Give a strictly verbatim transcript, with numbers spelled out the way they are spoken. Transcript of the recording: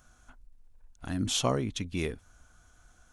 I am sorry to give.